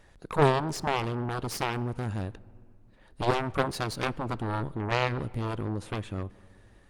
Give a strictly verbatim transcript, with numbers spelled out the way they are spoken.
The Queen, smiling, made a sign with her head. The young princess opened the door, and Raoul appeared on the threshold.